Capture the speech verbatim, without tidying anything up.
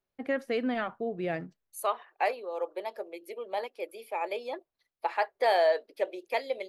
كده في سيدنا يعقوب يعني. صح، ايوه، ربنا كان مديله الملكه دي فعليا. فحتى كان بيكلم